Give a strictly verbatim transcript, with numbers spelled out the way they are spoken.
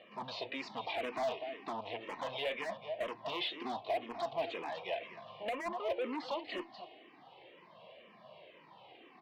उन्नीस सौ तीस में भारत आए तो उन्हें पकड़ लिया गया और देशद्रोह का मुकदमा चलाया गया। नवंबर उन्नीस सौ